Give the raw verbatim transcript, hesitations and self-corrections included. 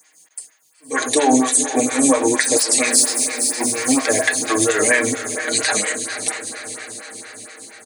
But those whom whom has sins would know that those are men and women.